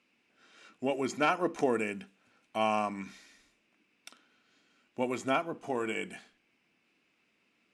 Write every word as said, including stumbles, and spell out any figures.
What was not reported, um, what was not reported